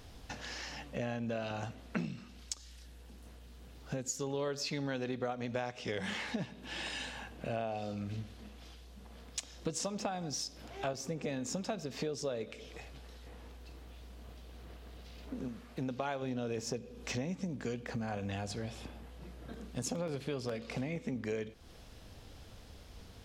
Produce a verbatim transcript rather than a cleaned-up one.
And uh, it's the Lord's humor that he brought me back here. um, but sometimes, I was thinking, sometimes it feels like, in the Bible, you know, they said, can anything good come out of Nazareth? And sometimes it feels like, can anything good